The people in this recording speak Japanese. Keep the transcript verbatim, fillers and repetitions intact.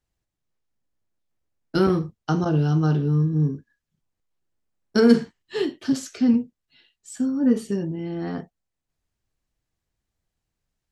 うん。余る余る。うんうん。うん。確かに。そうですよね。